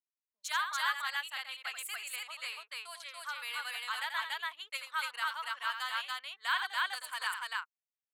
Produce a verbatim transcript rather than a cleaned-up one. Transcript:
ज्या मालासाठी त्यांनी पैसे दिले होते तो जेव्हा वेळेवर आला नाही तेव्हा ग्राहक रागाने लाल लाल झाला.